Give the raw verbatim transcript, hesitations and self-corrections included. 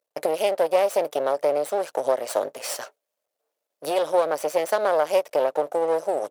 Näkyi hento jäisenkin malteinen suihku horisontissa. Jill huomasi sen samalla hetkellä, kun kuului huuto.